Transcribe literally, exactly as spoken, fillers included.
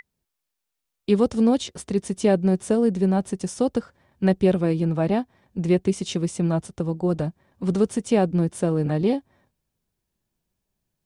И вот в ночь с тридцати одной целой двенадцати сотых на первое января две тысячи восемнадцатого года в двадцати одной целой ноле